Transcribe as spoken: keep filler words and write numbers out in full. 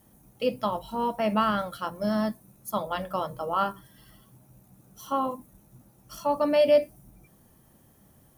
ติดต่อพ่อไปบ้างค่ะเมื่อสองวันก่อนแต่ว่าพ่อพ่อก็ไม่ได้